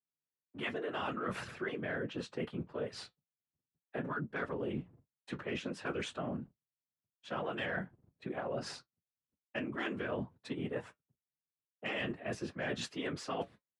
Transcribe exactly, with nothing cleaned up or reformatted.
given in honor of three marriages taking place: Edward Beverley to Patience Heatherstone, Challoner to Alice, and Grenville to Edith. And as His Majesty himself